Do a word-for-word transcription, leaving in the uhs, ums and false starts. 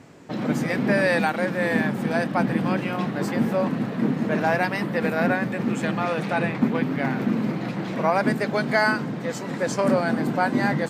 Como presidente de la red de Ciudades Patrimonio, me siento verdaderamente, verdaderamente entusiasmado de estar en Cuenca. Probablemente Cuenca, que es un tesoro en España, que es